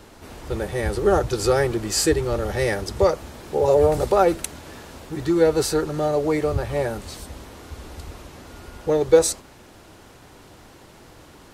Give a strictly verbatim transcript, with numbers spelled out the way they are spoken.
than the hands. We're not designed to be sitting on our hands, but while we're on the bike, we do have a certain amount of weight on the hands. One of the best